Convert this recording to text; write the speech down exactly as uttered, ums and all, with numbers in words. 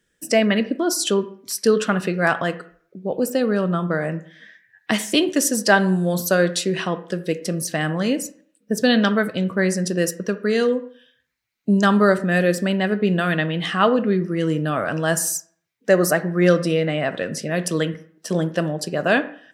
Today, many people are still still trying to figure out, like, what was their real number? And I think this is done more so to help the victims' families. There's been a number of inquiries into this, but the real number of murders may never be known. I mean, how would we really know unless there was like real D N A evidence, you know, to link to link them all together?